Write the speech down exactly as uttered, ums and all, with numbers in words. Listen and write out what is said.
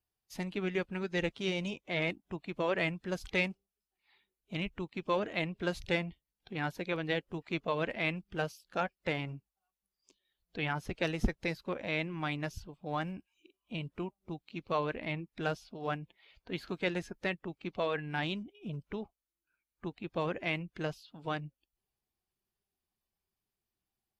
सन की वैल्यू अपने को दे रखी है यानी एन टू की पावर एन प्लस टेन, यानी टू की पावर एन प्लस टेन। तो यहाँ से क्या बन जाए, टू की पावर एन प्लस का टेन। तो यहाँ से क्या लिख सकते हैं इसको, N minus one into two की पावर एन प्लस वन। तो इसको क्या लिख सकते हैं, टू की पावर नाइन इंटू टू की पावर एन प्लस वन।